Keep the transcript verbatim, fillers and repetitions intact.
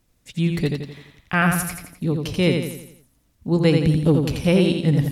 If you could ask your kids, will they be okay in the